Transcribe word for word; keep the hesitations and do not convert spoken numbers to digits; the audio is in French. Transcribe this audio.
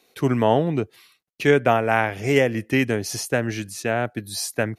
tout le monde que dans la réalité d'un système judiciaire puis du système